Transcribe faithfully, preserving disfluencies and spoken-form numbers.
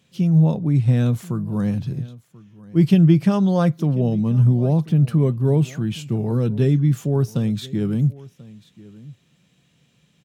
taking what we have for granted. We can become like the woman who walked into a grocery store a day before Thanksgiving